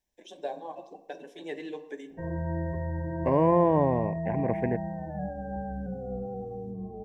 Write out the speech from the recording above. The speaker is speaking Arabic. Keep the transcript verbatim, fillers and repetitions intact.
شجعناه اطلب بتاعت رافينيا دي اللوب دي. اه يا عم رافينيا.